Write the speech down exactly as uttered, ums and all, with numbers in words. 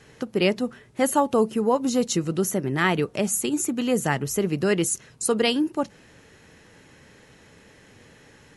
Preto ressaltou que o objetivo do seminário é sensibilizar os servidores sobre a importância